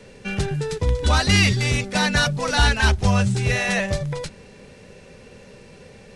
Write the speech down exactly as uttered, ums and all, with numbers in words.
Walili kana kula na posie